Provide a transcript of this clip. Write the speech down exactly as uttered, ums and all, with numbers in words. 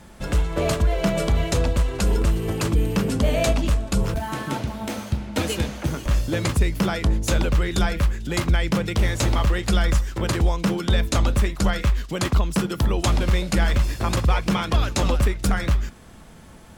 Let me take flight, celebrate life. Late night, but they can't see my brake lights. When they want go left, I'ma take right. When it comes to the flow, I'm the main guy. I'm a bad man, I'ma take time.